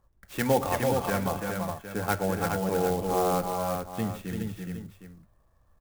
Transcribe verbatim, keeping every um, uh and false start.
期末考中间嘛，所以他跟我讲说他进行